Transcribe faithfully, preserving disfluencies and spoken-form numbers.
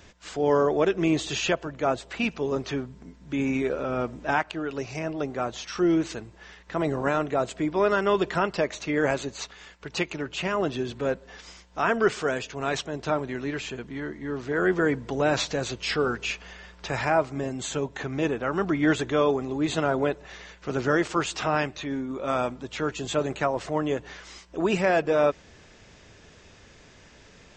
for what it means to shepherd God's people and to be uh, accurately handling God's truth and coming around God's people. And I know the context here has its particular challenges, but I'm refreshed when I spend time with your leadership. You're, you're very, very blessed as a church to have men so committed. I remember years ago when Louise and I went for the very first time to uh, the church in Southern California, we had... Uh,